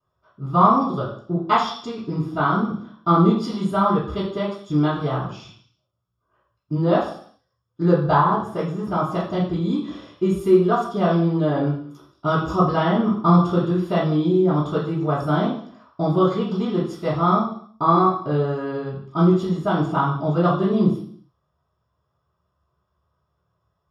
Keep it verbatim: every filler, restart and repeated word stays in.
Vendre ou acheter une femme en utilisant le prétexte du mariage. neuf. Le bad, ça existe dans certains pays et c'est lorsqu'il y a une, un problème entre deux familles, entre des voisins, on va régler le différend en, euh, en utilisant une femme. On va leur donner une